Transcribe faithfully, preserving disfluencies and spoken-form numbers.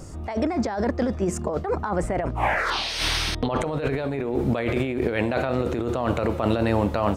తగిన జాగ్రత్తలు తీసుకోవటం అవసరం. మొట్టమొదటిగా మీరు బయటికి ఎండాకాలంలో తిరుగుతూ ఉంటారు, పనులనే ఉంటా ఉంటారు.